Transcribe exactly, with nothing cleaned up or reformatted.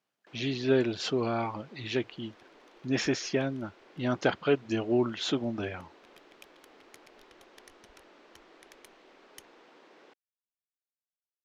Gisèle Soar et Jackie Nessessian y interprètent des rôles secondaires.